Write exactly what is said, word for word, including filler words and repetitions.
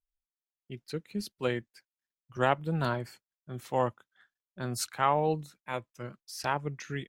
He took his plate, grabbed a knife and fork and scowled at the savagery